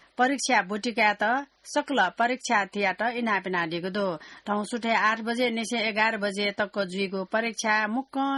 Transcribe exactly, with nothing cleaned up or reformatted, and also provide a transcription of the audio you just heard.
परीक्षा बुटिका त सकल परीक्षार्थीबाट इना पिना दिएको दो ढौसुठे आठ बजे निसे एघार बजे तकको जुइगो परीक्षा मुक्क